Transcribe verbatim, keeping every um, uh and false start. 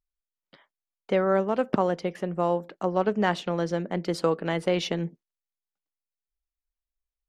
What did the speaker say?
There were a lot of politics involved, a lot of nationalism and disorganization.